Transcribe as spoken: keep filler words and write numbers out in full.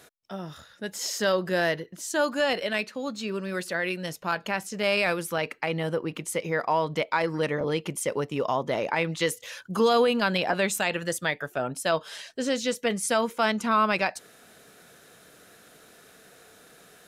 Oh, that's so good. It's so good. And I told you when we were starting this podcast today, I was like, I know that we could sit here all day. I literally could sit with you all day. I'm just glowing on the other side of this microphone. So this has just been so fun, Tom. I got to